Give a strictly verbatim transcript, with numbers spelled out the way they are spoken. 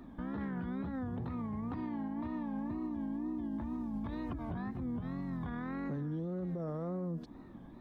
When you're about